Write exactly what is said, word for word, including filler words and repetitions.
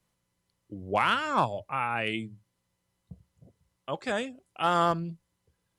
Wow. I okay. Um